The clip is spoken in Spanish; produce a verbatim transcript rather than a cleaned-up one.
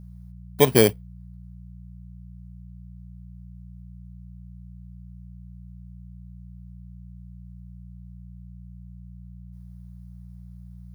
¿Por qué?